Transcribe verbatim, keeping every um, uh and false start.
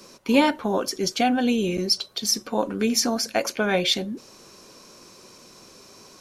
The airport is generally used to support resource exploration.